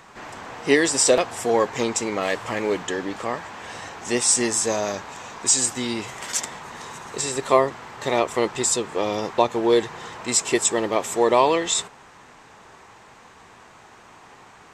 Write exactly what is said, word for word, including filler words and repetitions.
Here's the setup for painting my Pinewood Derby car. This is uh, this is the this is the car cut out from a piece of uh, block of wood. These kits run about four dollars.